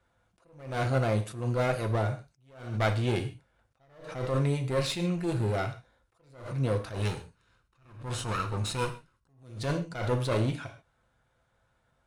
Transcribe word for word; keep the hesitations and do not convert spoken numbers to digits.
फोरमायना होनाय थुलुंगा एबा गियान बादियै भारत हादरनि देरसिन गोहोआ फोरजाफोरनियाव थायो। भारतबर्षआ गंसे गुबुनजों गादबजायि